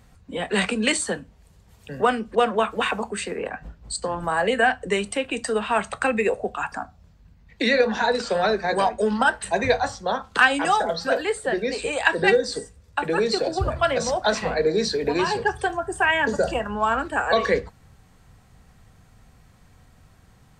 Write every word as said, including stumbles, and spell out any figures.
yeah لكن listen one one waxba ku sheegaya Soomaalida they take it to the heart qalbiga ku qaataan iyaga maxaa ay Soomaalida ka waa ummad adiga asma I know but listen dhageyso asma dhageyso dhageyso ay kaftan ma ka saayaan dadkeen maalinta okay